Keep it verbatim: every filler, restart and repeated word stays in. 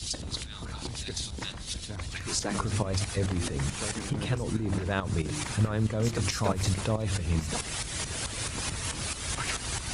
He sacrificed everything. He cannot live without me, and I am going to try to die for him.